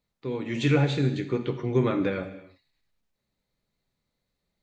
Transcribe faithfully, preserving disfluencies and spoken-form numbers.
또 유지를 하시는지 그것도 궁금한데요.